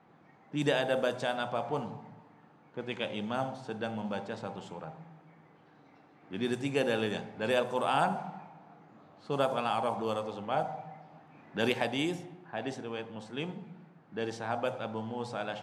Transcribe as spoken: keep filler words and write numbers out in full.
Tidak ada bacaan apapun ketika imam sedang membaca satu surat. Jadi ada tiga dalilnya. Dari Al-Quran, surat Al-A'raf dua ratus empat. Dari hadis, hadis riwayat Muslim, dari sahabat Abu Musa al-Asy'ari